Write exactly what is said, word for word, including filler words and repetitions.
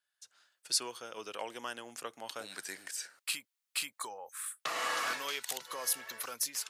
versuchen oder allgemeine Umfrage machen. Unbedingt. Kick, Kick-Off. Ein neuer Podcast mit dem Francisco.